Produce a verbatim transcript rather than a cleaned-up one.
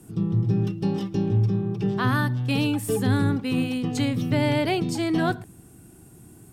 Há quem sambe diferente no